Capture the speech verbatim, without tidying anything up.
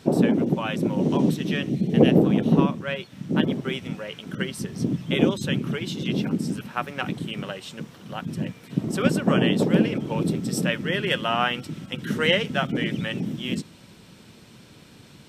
so it requires more oxygen, and therefore your heart rate and your breathing rate increases. It also increases your chances of having that accumulation of blood lactate. So as a runner, it's really important to stay really aligned and create that movement. Use